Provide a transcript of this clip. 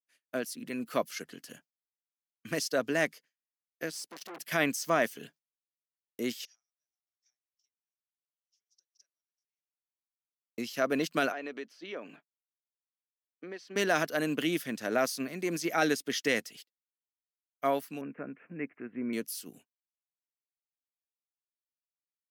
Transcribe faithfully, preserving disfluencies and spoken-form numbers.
als sie den Kopf schüttelte. »Mister Black, es besteht kein Zweifel. Ich... Ich habe nicht mal eine Beziehung. Miss Miller hat einen Brief hinterlassen, in dem sie alles bestätigt.« Aufmunternd nickte sie mir zu.